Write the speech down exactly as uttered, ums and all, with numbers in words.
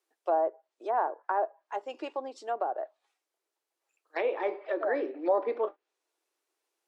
but yeah, I, I think people need to know about it. Great. I agree. More people